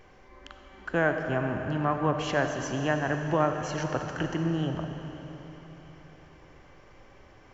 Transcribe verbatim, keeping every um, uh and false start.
Как я не могу общаться, если я на рыбалке сижу под открытым небом?